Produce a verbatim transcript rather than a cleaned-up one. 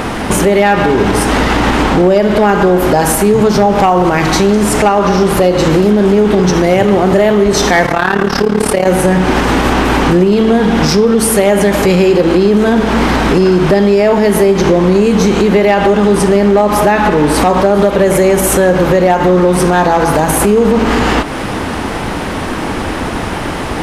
Os vereadores: Wellington Adolfo da Silva, João Paulo Martins, Cláudio José de Lima, Nilton de Mello, André Luiz de Carvalho, Júlio César Lima, Júlio César Ferreira Lima e Daniel Rezende Gomide e vereadora Rosilene Lopes da Cruz, faltando a presença do vereador Losimar Alves da Silva,